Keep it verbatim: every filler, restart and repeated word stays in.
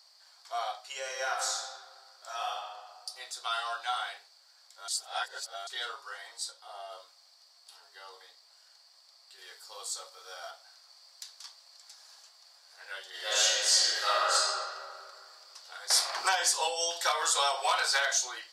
uh, P A Fs uh, into my R nine. Uh, uh, scatterbrains. Um, there we go. Let me give you a close up of that. I know you guys can see the covers. Nice, nice old covers. Well, one is actually